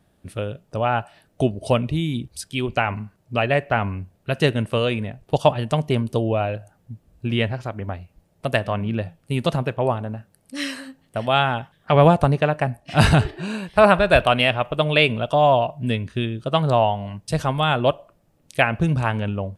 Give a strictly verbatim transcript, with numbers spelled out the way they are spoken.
เงินเฟ้อแต่ว่ากลุ่มคนที่สกิลต่ำรายได้ต่ำแล้วเจอเงินเฟ้ออีกเนี่ยพวกเขาอาจจะต้องเตรียมตัวเรียนทักษะใหม่ๆตั้งแต่ตอนนี้เลยจริงๆต้องทำแต่เมื่อวานนั่นนะ แต่ว่าเอาไว้ว่าตอนนี้ก็แล้วกัน ถ้าทำตั้งแต่ตอนนี้ครับก็ต้องเร่งแล้วก็หนึ่งคือก็ต้องลองใช้คำว่าลดการพึ่งพาเงินลง